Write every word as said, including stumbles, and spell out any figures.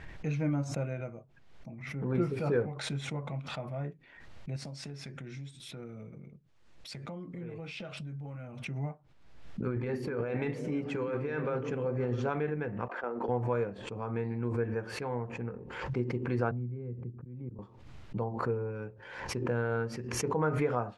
et je vais m'installer là-bas. Donc, je Oui, peux c'est faire sûr. quoi que ce soit comme travail. L'essentiel, c'est que juste, euh, c'est comme une Oui. recherche de bonheur, tu vois. Oui, bien sûr. Et même si tu reviens, ben, tu ne reviens jamais le même. Après un grand voyage, tu ramènes une nouvelle version, tu es plus animé, tu es plus libre. Donc, euh, c'est un, c'est c'est comme un virage.